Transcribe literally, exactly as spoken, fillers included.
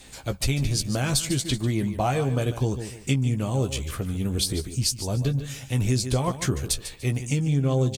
obtained his master's degree in biomedical immunology from the University of East London and his doctorate in immunology